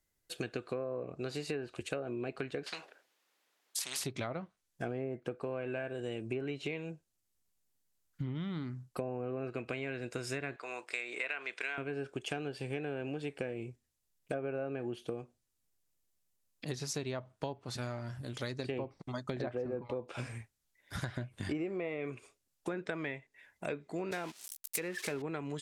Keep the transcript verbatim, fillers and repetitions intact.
Me tocó, no sé si has escuchado de Michael Jackson. Sí, sí, claro. A mí me tocó bailar de Billie Jean mm. con algunos compañeros, entonces era como que era mi primera vez escuchando ese género de música y la verdad me gustó. Ese sería pop, o sea, el rey del sí, pop, Michael Jackson. El rey del pop. Y dime, cuéntame, ¿alguna, crees que alguna música